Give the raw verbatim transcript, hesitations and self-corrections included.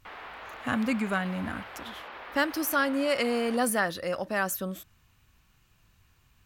hem de güvenliğini arttırır. Femtosaniye e, lazer e, operasyonu